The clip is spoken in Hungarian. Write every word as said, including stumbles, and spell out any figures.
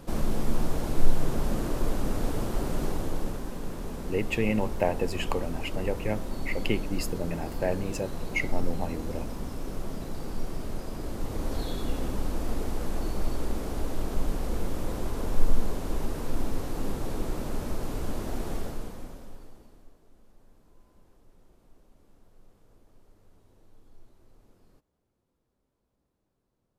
Lépcsőjén ott állt ezüstkoronás nagyapja, s a kék víztömegen át felnézett a suhanó hajóra.